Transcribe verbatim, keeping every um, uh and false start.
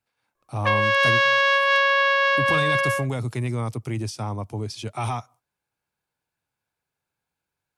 A, tak úplne inak to funguje, ako keď niekto na to príde sám a povie si, že aha,